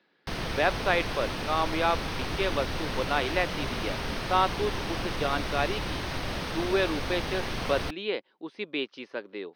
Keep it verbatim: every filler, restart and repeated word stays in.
Website पर कामयाब इक्कै वस्तु बनाई लैती दी ऐ तां तुस उस जानकारी गी दुए रूपै च बदलियै उसी बेची सकदे ओ।